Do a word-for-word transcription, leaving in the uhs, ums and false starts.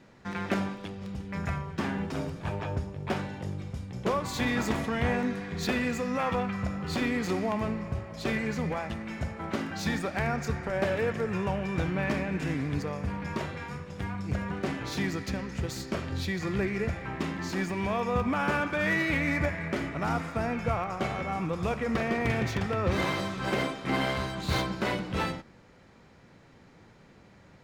Well, she's a friend, she's a lover, she's a woman, she's a wife. She's the answered prayer every lonely man dreams of. She's a temptress, she's a lady, she's the mother of my baby. And I thank God I'm the lucky man she loves.